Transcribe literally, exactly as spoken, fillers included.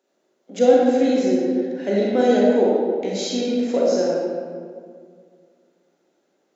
John Fraser, Halimah Yacob and Shirin Fozdar.